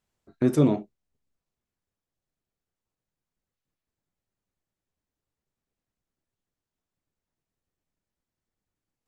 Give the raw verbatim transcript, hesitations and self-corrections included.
Étonnant.